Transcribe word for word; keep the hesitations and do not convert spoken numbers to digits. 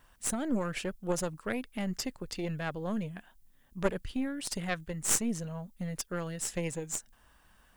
Sun worship was of great antiquity in Babylonia, but appears to have been seasonal in its earliest phases.